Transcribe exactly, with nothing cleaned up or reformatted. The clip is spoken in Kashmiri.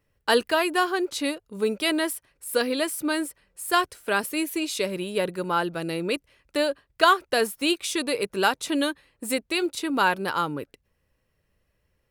القاعدہ ہن چھِ وٕنکٮ۪نس ساحلس منٛز ستھ فرانسیسی شہری یرغمال بنٲومٕتۍ تہٕ کانٛہہ تصدیٖق شُدٕ اطلاع چھنہٕ زِ تِم چھِ مارنہٕ آمٕتۍ۔